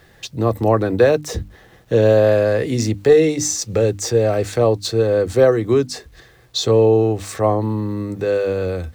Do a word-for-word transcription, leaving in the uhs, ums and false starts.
Not more than that. Uh, easy pace, but uh, I felt uh, very good. So from the